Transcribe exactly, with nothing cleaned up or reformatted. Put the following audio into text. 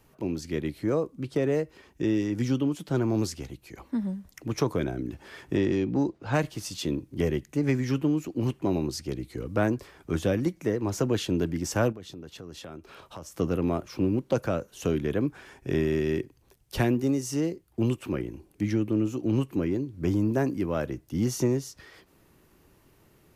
yapmamız gerekiyor. Bir kere e, vücudumuzu tanımamız gerekiyor. Hı hı. Bu çok önemli. E, bu herkes için gerekli ve vücudumuzu unutmamamız gerekiyor. Ben özellikle masa başında, bilgisayar başında çalışan hastalarıma şunu mutlaka söylerim. E, kendinizi unutmayın. Vücudunuzu unutmayın. Beyinden ibaret değilsiniz.